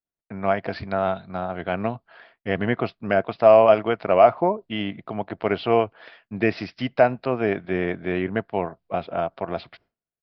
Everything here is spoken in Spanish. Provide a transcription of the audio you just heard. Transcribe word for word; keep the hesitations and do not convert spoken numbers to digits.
no hay casi nada, nada vegano. Eh, a mí me, cos- me ha costado algo de trabajo y como que por eso desistí tanto de, de, de irme por, a- a- por las opciones